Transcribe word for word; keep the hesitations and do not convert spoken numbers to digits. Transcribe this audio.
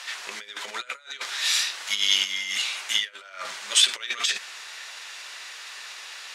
un medio como la radio, y, y a la, no sé, por ahí en ochenta